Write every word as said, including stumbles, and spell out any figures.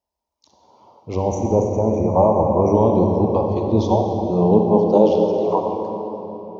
Jean-Sébastien Girard rejoint le groupe après deux ans de reportage téléphonique.